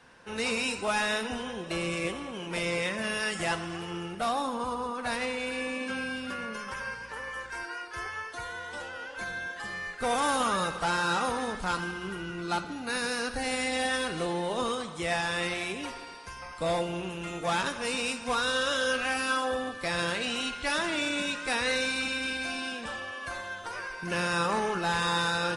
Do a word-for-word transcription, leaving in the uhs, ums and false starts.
Ni Quán Điện mẹ dành đó đây, có tạo thành lãnh the lụa dài, cùng quả cây hoa rau cải trái cây. Nào là